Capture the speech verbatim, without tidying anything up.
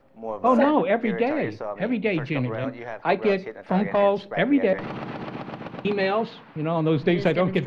more of a... Oh, no, every day. So, I mean, every day, Jenny. I get phone calls every day, emails, you know, on those days I don't get